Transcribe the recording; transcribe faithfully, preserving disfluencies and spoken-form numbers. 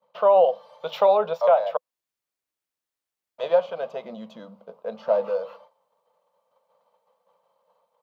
Troll. The troller just okay. got trolled. Maybe I shouldn't have taken YouTube and tried to...